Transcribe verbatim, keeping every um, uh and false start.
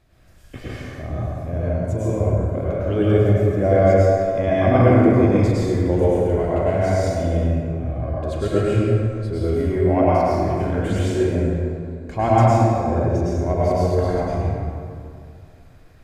Yeah, it's a little hard, but really good things with you guys. And I'm going to give links to both of their podcasts in our description. So if you want to, if you're interested in content that is a lot of content,